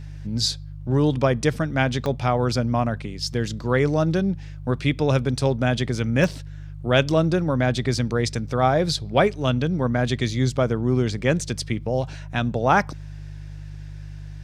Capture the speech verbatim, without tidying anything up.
ruled by different magical powers and monarchies. There's Grey London, where people have been told magic is a myth. Red London, where magic is embraced and thrives. White London, where magic is used by the rulers against its people. And Black